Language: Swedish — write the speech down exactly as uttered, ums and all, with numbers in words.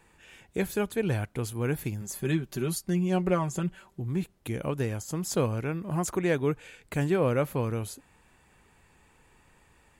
Efter att vi lärt oss vad det finns för utrustning i ambulansen och mycket av det som Sören och hans kollegor kan göra för oss,